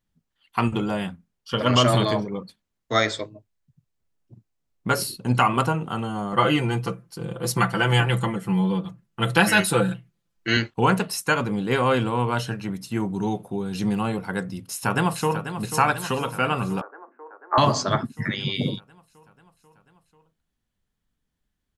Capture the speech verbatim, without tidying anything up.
الحمد لله يعني طب ما شغال بقاله شاء سنتين الله. دلوقتي. كويس والله. بس انت عامة انا رأيي ان انت ت- اسمع كلامي يعني وكمل في الموضوع ده. انا كنت عايز اسألك امم سؤال. امم هو انت بتستخدم الاي اي اللي هو بقى شات جي بي تي وجروك وجيميناي والحاجات دي بتستخدمها في شغلك، بتساعدك في شغلك فعلا ولا لا؟ اه الصراحه يعني